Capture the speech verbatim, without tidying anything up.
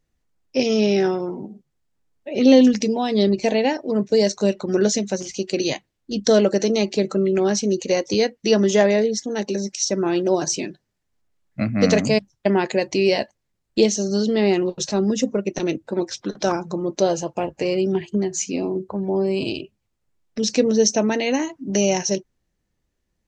Eh, en el último año de mi carrera, uno podía escoger como los énfasis que quería y todo lo que tenía que ver con innovación y creatividad. Digamos, yo había visto una clase que se llamaba innovación y otra Ujú. que se llamaba creatividad. Y esas dos me habían gustado mucho porque también como que explotaban como toda esa parte de imaginación, como de busquemos esta manera de hacer.